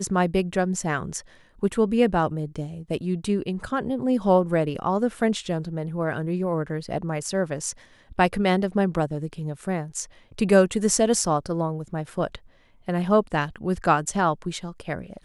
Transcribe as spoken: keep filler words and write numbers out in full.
my big drum sounds, which will be about midday, that you do incontinently hold ready all the French gentlemen who are under your orders at my service, by command of my brother the King of France, to go to the said assault along with my foot, and I hope that, with God's help, we shall carry it.